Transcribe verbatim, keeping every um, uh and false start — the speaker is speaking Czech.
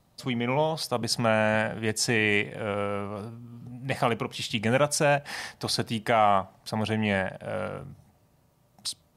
svou minulost, aby jsme věci nechali pro příští generace. To se týká samozřejmě